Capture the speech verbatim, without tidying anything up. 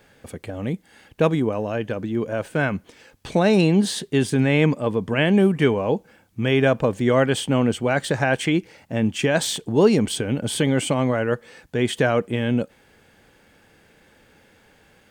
Suffolk County, W L I W F M. Plains is the name of a brand new duo made up of the artists known as Waxahachie and Jess Williamson, a singer-songwriter based out in